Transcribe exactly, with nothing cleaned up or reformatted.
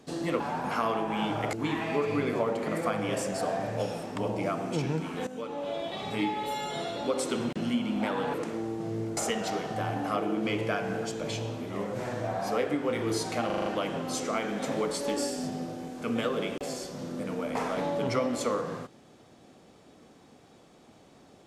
You know, how do we, we work really hard to kind of find the essence of, of what the album should mm-hmm. be. What the, what's the leading melody? Accentuate that, and how do we make that more special, you know? So everybody was kind of like striving towards this, the melodies in a way. Like the drums are